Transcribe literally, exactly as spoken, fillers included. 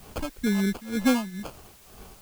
Take me into your home.